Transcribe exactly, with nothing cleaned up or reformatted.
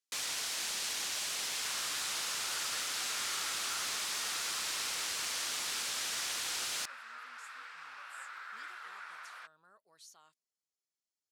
Need a bed that's firmer or soft?